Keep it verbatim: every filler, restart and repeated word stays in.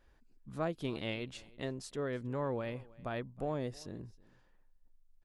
Viking Age and Story of Norway by Boyesen.